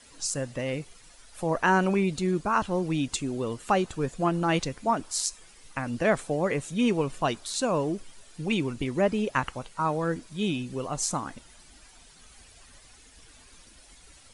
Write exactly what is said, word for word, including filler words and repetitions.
said they, "for an we do battle, we two will fight with one knight at once, and therefore if ye will fight so, we will be ready at what hour ye will assign."